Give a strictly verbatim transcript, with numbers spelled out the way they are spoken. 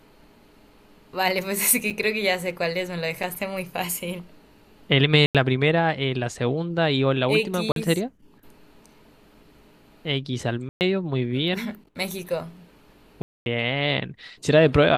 Vale, pues es que creo que ya sé cuál es, me lo dejaste muy fácil. El M en la primera, en la segunda y O en la última, ¿cuál X, sería? X al medio, muy bien. México. Bien. Si era de prueba.